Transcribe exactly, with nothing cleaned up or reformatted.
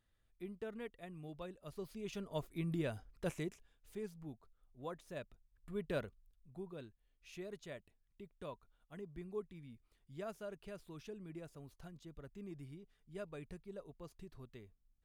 Internet and mobile association of India तसेच Facebook, WhatsApp, Twitter, Google, शेअरचॅट, TikTok आणि Bingo TV यासारख्या social media संस्थांचे प्रतिनिधीही या बैठकीला उपस्थित होते.